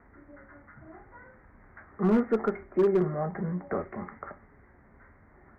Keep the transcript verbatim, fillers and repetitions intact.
Музыка в стиле модерн токинг.